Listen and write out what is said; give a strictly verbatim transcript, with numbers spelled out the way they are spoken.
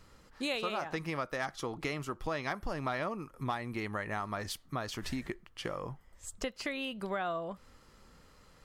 Yeah, so yeah, I'm not yeah. thinking about the actual games we're playing. I'm playing my own mind game right now, my my Stratego. Stratego.